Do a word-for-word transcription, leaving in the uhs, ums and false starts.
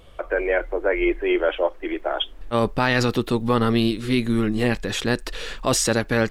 tenni ezt az egész éves aktivitást. A pályázatotokban, ami végül nyertes lett, az szerepelt,